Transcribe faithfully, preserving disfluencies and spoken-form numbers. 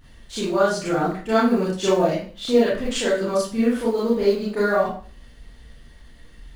She was drunk, drunken with joy. She had a picture of the most beautiful little baby girl.